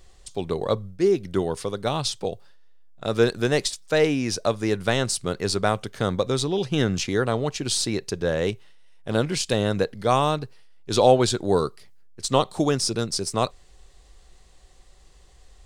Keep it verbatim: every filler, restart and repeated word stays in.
door, a big door for the gospel. Uh, the, the next phase of the advancement is about to come. But there's a little hinge here, and I want you to see it today and understand that God is always at work. It's not coincidence. It's not